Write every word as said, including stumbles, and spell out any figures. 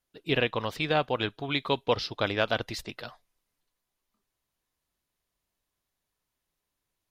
y reconocida por el público por su calidad artística.